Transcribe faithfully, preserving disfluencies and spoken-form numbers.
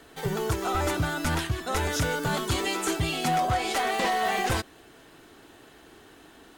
Oh yeah mama, oh yeah mama, give it to me, oh yeah.